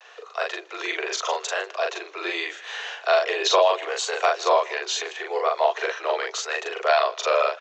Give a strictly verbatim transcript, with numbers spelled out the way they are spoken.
I didn't believe in its content. I didn't believe uh, in its arguments. And in fact, his arguments seemed to be more about market economics than they did about uh,